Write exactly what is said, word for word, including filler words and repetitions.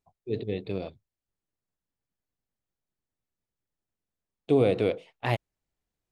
对对对对对，哎。